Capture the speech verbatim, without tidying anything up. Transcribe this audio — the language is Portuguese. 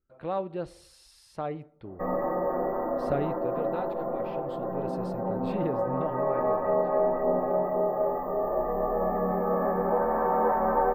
Cláudia Saito. Saito, é verdade que a paixão só dura sessenta dias? Não, não é verdade.